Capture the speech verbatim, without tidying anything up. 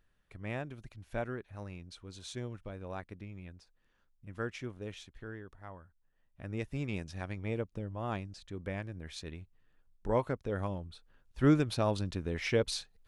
Command of the Confederate Hellenes was assumed by the Lacedaemonians in virtue of their superior power, and the Athenians, having made up their minds to abandon their city, broke up their homes, threw themselves into their ships,